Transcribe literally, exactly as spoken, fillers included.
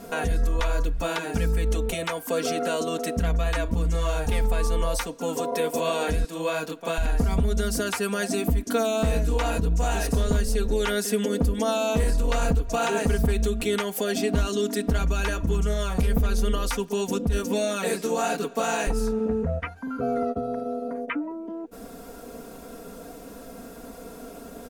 Eduardo Paz, prefeito que não foge da luta e trabalha por nós. Quem faz o nosso povo ter voz. Eduardo Paz, pra mudança ser mais eficaz. Eduardo Paz, escola, segurança e muito mais. Eduardo Paz, o prefeito que não foge da luta e trabalha por nós. Quem faz o nosso povo ter voz. Eduardo Paz.